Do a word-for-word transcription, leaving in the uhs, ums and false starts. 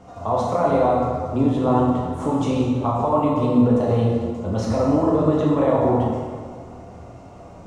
አውስትራሊያ፣ ኒውዚላንድ፣ ፉጂ፣ ፓፑዋ ኒው ጊኒ በተለይ በመስከረም ወር በመጀመሪያው እሁድ